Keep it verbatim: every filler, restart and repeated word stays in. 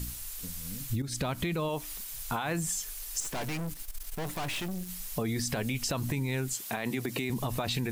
Mm-hmm. You started off as studying for fashion, or you studied something else and you became a fashion